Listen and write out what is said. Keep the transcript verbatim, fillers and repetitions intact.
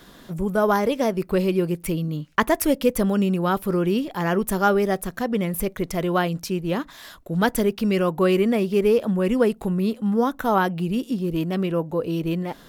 Thutha wa Rigathi kweherio gĩtĩ-inĩ, atatuĩkĩte mũnini wa bũrũri ararutaga wĩra ta cabinet secretary wa interior kuma tarĩki mĩrongo ĩrĩ na igĩrĩ mweri wa ikũmi mwaka wa ngiri igĩrĩ na mĩrongo ĩrĩ na